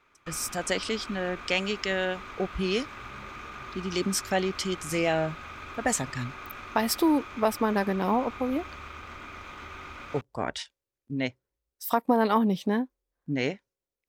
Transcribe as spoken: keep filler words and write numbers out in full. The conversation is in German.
Es ist tatsächlich 'ne gängige O P, die die Lebensqualität sehr verbessern kann. Weißt du, was man da genau operiert? Oh Gott, ne. Das fragt man dann auch nicht, ne? Ne.